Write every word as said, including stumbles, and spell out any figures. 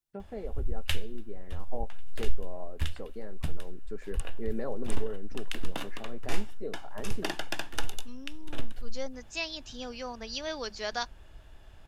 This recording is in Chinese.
车费也会比较便宜一点，然后这个酒店可能就是因为没有那么多人住，可能会稍微干净和安静一点。嗯，我觉得你的建议挺有用的，因为我觉得